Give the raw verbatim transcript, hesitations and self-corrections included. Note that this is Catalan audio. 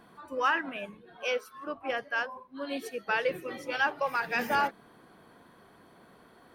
Actualment és propietat municipal i funciona com a casa de cultura.